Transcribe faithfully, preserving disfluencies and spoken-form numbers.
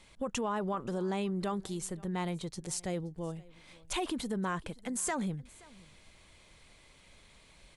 "What do I want with a lame donkey?" said the manager to the stable boy. "Take him to the market and sell him."